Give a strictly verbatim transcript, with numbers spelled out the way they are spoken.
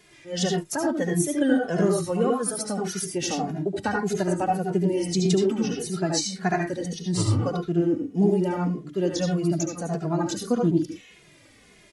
że cały ten cykl rozwojowy został przyspieszony. U ptaków teraz bardzo aktywny jest dzień ciąturzy. Słychać charakterystyczny stukot, który mówi nam, które drzewo jest na przykład zaatakowane przez korniki.